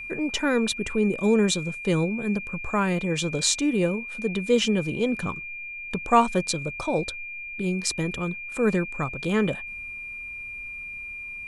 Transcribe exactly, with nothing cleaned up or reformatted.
certain terms between the owners of the film and the proprietors of the studio for the division of the income, the profits of the cult being spent on further propaganda.